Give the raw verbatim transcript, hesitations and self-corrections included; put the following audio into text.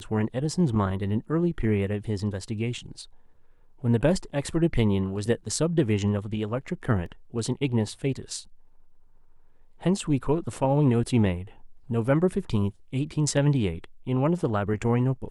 were in Edison's mind in an early period of his investigations, when the best expert opinion was that the subdivision of the electric current was an ignis fatuus. Hence we quote the following notes he made, November fifteenth, eighteen seventy-eight, in one of the laboratory notebooks.